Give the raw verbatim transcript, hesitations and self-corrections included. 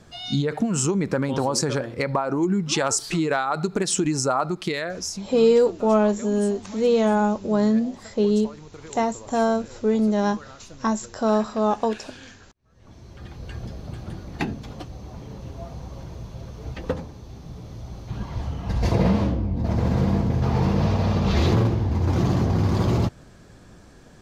E é com zoom também, com então, zoom ou seja, também. É barulho de aspirado pressurizado que é... He was there when his best friend asked her out.